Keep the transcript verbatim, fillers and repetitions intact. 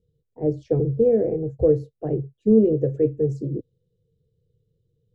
as shown here. And of course, by tuning the frequency,